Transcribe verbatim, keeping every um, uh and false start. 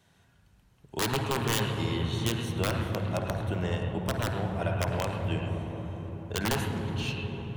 Oedekerveen et Gielsdorf appartenaient auparavant à la paroisse de Leestnitz.